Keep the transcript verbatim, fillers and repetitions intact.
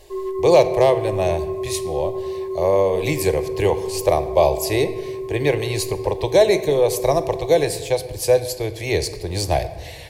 Было отправлено письмо э, лидеров трех стран Балтии премьер-министру Португалии. Страна Португалия сейчас председательствует в ЕС, кто не знает.